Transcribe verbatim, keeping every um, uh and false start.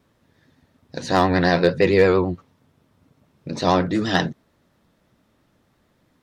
That's how I'm gonna have the video. That's how I do have